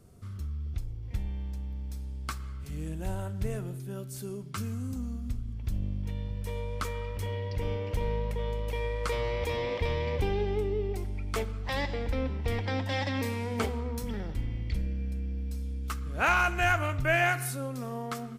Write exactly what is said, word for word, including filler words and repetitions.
And I never felt so blue. I never been so long.